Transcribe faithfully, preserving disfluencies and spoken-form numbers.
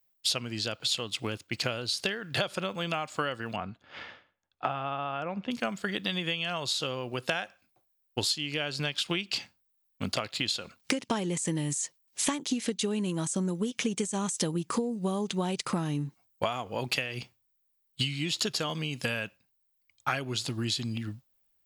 some of these episodes with, because they're definitely not for everyone. Uh, I don't think I'm forgetting anything else. So with that, we'll see you guys next week. We'll talk to you soon. Goodbye, listeners. Thank you for joining us on the weekly disaster we call worldwide crime. Wow, okay. You used to tell me that I was the reason you